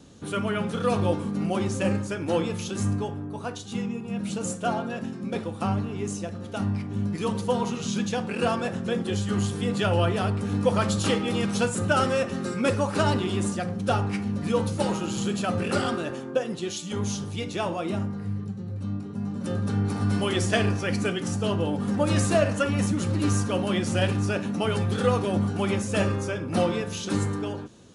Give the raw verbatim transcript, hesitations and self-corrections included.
Moją drogą, moje serce, moje wszystko, kochać Ciebie nie przestanę. Me kochanie jest jak ptak, gdy otworzysz życia bramę, będziesz już wiedziała jak. Kochać Ciebie nie przestanę. Me kochanie jest jak ptak, gdy otworzysz życia bramę, będziesz już wiedziała jak. Moje serce chce być z Tobą, moje serce jest już blisko, moje serce, moją drogą, moje serce, moje wszystko.